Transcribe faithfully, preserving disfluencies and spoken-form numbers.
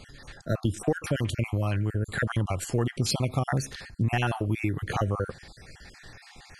Uh, before twenty twenty-one, we were recovering about forty percent of cars. Now we recover